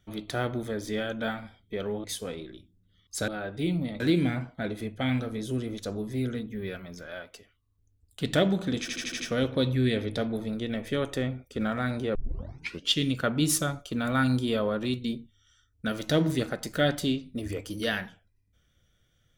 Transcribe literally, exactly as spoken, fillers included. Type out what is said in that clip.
vitabu vya ziada vya lugha ya Kiswahili. Sala adhimu ya Halima alivipanga vizuri vitabu vile juu ya meza yake. Kitabu kilichowekwa juu ya vitabu vingine vyote kina rangi ya chini kabisa kina rangi ya waridi na vitabu vya katikati ni vya kijani.